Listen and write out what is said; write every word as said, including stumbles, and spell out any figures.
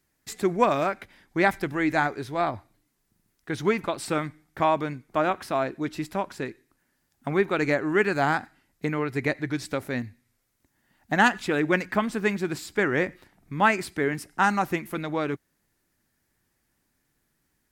to work, we have to breathe out as well. Because we've got some carbon dioxide, which is toxic. And we've got to get rid of that in order to get the good stuff in. And actually, when it comes to things of the Spirit, my experience, and I think from the Word of